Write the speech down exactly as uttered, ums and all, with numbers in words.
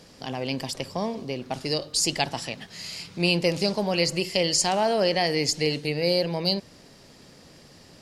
Ana Belén Castejón, del partido Sí Cartagena. Mi intención, como les dije el sábado, era desde el primer momento